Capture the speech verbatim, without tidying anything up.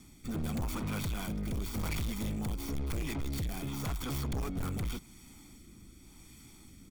На домов отражают грусть, в архиве эмоций были печали. Завтра суббота, может